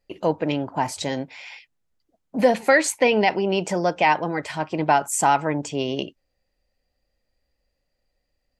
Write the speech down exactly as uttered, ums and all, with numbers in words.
opening question. The first thing that we need to look at when we're talking about sovereignty